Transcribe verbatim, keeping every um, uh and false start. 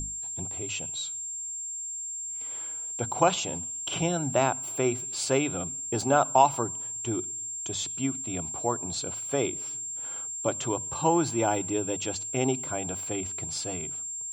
and patience. The question, can that faith save him, is not offered to dispute the importance of faith, but to oppose the idea that just any kind of faith can save.